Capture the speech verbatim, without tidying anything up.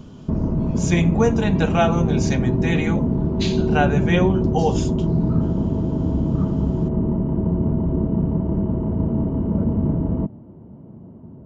Se encuentra enterrado en el cementerio Radebeul-Oost.